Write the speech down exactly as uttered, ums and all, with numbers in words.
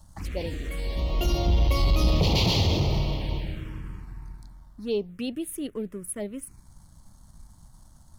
करेंगे। ये BBC Urdu service